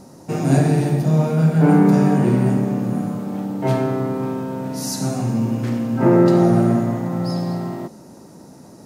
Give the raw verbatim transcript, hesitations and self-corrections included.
Sometimes